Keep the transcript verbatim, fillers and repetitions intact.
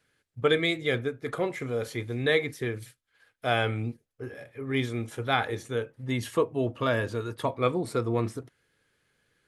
But I mean, yeah, the, the controversy, the negative um, reason for that is that these football players at the top level, so the ones that